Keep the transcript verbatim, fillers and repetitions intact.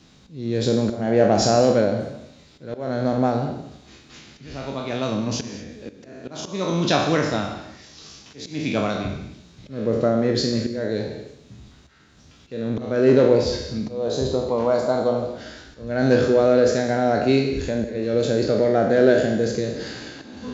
Y eso nunca me había pasado, pero, pero bueno, es normal. Tienes la copa aquí al lado, no sé. La has cogido con mucha fuerza. ¿Qué significa para ti? Pues para mí significa que, que en un papelito, pues en todos estos, pues voy a estar con, con grandes jugadores que han ganado aquí, gente que yo los he visto por la tele, gente que